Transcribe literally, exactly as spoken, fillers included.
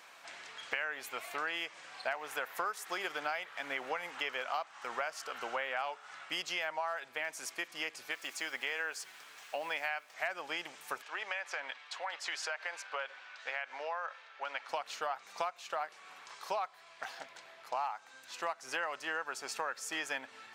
Buries the three. That was their first lead of the night, and they wouldn't give it up the rest of the way out. B G M R advances fifty-eight to fifty-two. The Gators only have had the lead for three minutes and twenty-two seconds, but they had more when the clock struck. Clock struck. Clock. Clock struck zero. Deer River's historic season.